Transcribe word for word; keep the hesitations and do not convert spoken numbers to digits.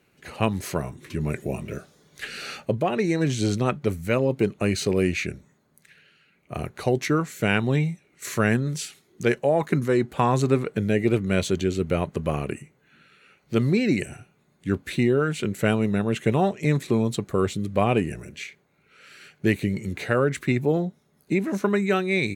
come from, you might wonder. A body image does not develop in isolation. Uh, culture, family, friends, they all convey positive and negative messages about the body. The media, your peers and family members can all influence a person's body image. They can encourage people, even from a young age,